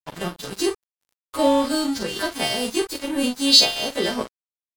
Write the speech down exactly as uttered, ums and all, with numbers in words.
cộng đồng tổ chức. Cô Hương Thủy có thể giúp cho Khánh Huy chia sẻ về lễ hội